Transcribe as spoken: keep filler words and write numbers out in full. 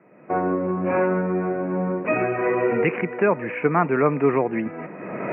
Décrypteur du chemin de l'homme d'aujourd'hui.